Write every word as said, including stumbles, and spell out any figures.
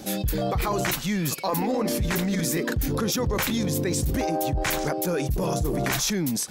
but how's it used? I mourn for your music, cause you're abused. They spit at you, rap dirty bars over your tunes.